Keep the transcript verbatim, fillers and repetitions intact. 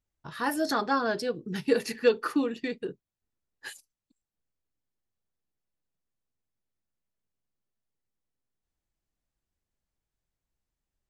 孩子长大了就没有这个顾虑了。